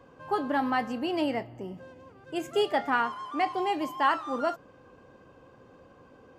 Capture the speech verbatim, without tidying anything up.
खुद ब्रह्मा जी भी नहीं रखते। इसकी कथा मैं तुम्हें विस्तार पूर्वक